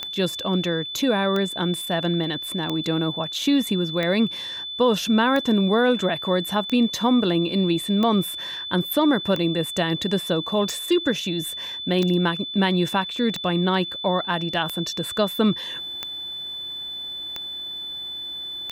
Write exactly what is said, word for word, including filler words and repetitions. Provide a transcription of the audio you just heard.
just under two hours and seven minutes. Now, we don't know what shoes he was wearing, but marathon world records have been tumbling in recent months, and some are putting this down to the so-called super shoes, mainly ma- manufactured by Nike or Adidas. And to discuss them,